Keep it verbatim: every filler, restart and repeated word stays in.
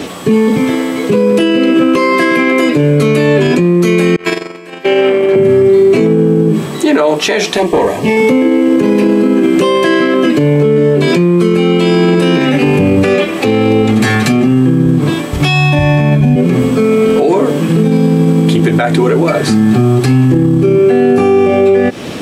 You know, change the tempo around. Or keep it back to what it was.